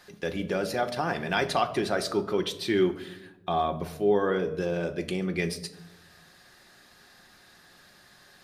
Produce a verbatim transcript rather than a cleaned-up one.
that he does have time. And I talked to his high school coach too, uh, before the, the game against